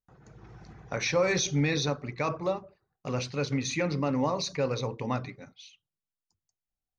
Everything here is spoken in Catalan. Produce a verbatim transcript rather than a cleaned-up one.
Això és més aplicable a les transmissions manuals que a les automàtiques.